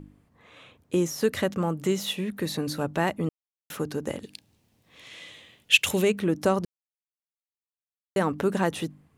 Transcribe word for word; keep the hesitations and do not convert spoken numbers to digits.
et secrètement déçue que ce ne soit pas une photo d'elle. Je trouvais que le tort de un peu gratuit